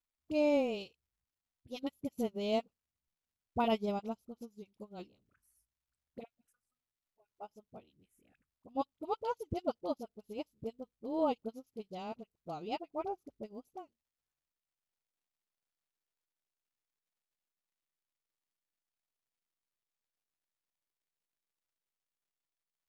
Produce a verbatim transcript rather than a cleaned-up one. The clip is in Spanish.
que tienes que ceder para llevar las cosas bien con alguien más. Creo que eso es un buen paso para iniciar. ¿Cómo, cómo te vas sintiendo tú? O sea, ¿te sigues sintiendo tú? ¿Hay cosas que ya re- todavía recuerdas que te gustan?